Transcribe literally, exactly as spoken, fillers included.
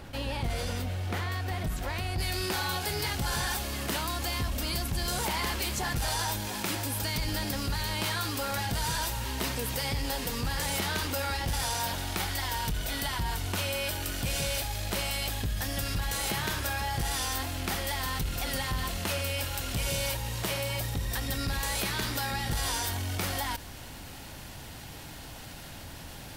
Stand under my umbrella, la, la, eh, eh, eh. Under my umbrella, la, la, eh, eh, eh. Under my umbrella, la.